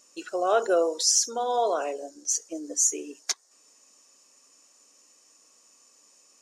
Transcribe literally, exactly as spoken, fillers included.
Archipelago, small islands in the sea.